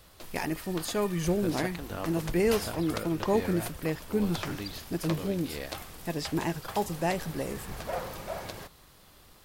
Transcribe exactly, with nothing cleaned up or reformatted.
Ja, en ik vond het zo bijzonder. En dat beeld van, van een kokende verpleegkundige met een hond, ja, dat is me eigenlijk altijd bijgebleven.